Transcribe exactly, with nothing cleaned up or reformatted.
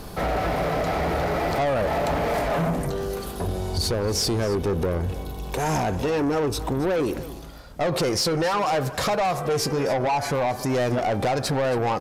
All right. So let's see how we did there. God damn, that looks great. Okay, so now I've cut off basically a washer off the end. I've got it to where I want.